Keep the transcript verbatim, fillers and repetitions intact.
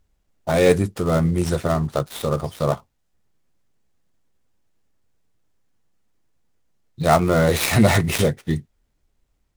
هي دي بتبقى الميزة فعلا بتاعت الشراكة بصراحة. يا عم انا هجيلك فيه.